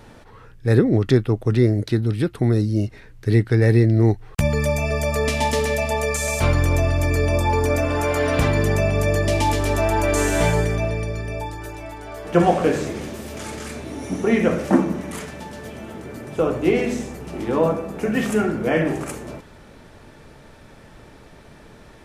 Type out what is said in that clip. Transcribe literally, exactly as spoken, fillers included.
Lari ngote to koring kidurjo thome yin tarika lari no. Democracy, freedom. So these your traditional values